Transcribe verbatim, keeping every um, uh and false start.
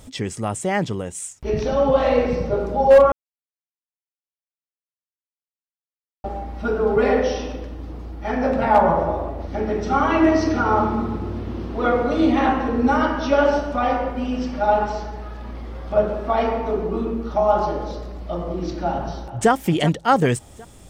Cheers, Los Angeles. It's always the poor for the rich and the powerful. And the time has come where we have to not just fight these cuts, but fight the root causes of these cuts. Duffy and others